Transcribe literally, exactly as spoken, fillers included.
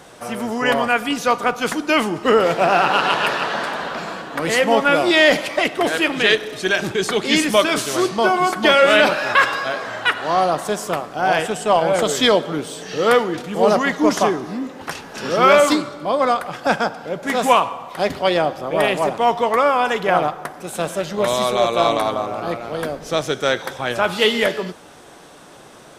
Si vous voulez mon avis, ils sont en train de se foutre de vous. Non, et mon moque, avis est, est confirmé. J'ai l'impression qu'ils se moquent. Ils se foutent de votre gueule. Voilà, c'est ça. Ouais. Ce soir, on s'assied en plus. Eh oui, puis vous jouez couché. Je joue assis. Bon, voilà. Et puis ça, quoi? Incroyable, ça. Voilà, voilà. C'est pas encore l'heure, hein, les gars. Voilà, c'est ça, ça joue assis oh sur la table. Là, là, là, incroyable. Ça, c'est incroyable. Ça vieillit, hein, comme...